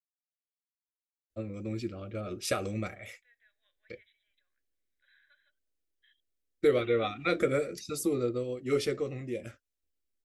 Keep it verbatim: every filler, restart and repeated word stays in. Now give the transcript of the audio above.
很多东西，然后就要下楼买，对吧？对吧？那可能吃素的都有些共同点。